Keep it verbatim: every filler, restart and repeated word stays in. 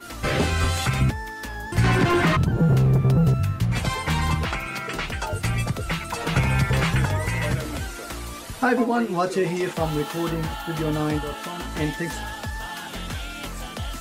Hi everyone, Wajeh here from recording studio nine dot com, and thanks